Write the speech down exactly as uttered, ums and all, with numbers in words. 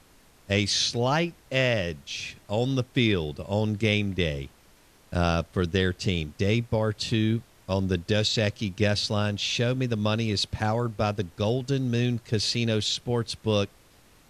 a slight edge on the field on game day uh, for their team. Dave Bartu on the Dos Equis guest line. Show Me the Money is powered by the Golden Moon Casino Sportsbook